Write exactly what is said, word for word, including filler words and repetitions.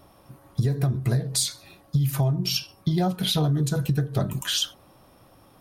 Hi ha templets i fonts i altres elements arquitectònics.